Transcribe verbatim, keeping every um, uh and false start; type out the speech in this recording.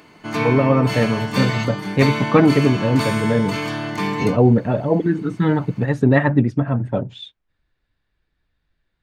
والله ولا انا فاهمها، بس انا بحبها، هي بتفكرني كده بالايام بتاعت زمان. واول ما اول ما نزلت اصلا انا كنت بحس ان اي حد بيسمعها ما بيفهمش.